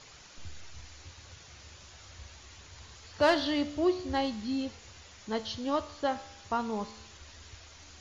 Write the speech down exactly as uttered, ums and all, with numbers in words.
Скажи, пусть найди, начнется понос.